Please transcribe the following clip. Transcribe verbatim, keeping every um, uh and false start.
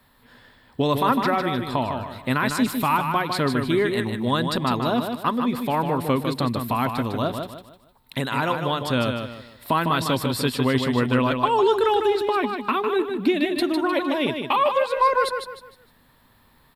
Well, if well, I'm, if I'm driving, driving a car, car and I and see five, five bikes over here and, and one to my left, left I'm going to be far more focused on the five to the left. left. And, and I don't, I don't want to find myself in a situation where they're like, oh, look at all these bikes. I'm going to get into the right lane. Oh, there's a motorcycle.